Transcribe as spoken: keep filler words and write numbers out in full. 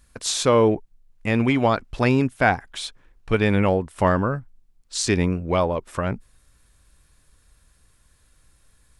So, and we want plain facts. Put in an old farmer sitting well up front.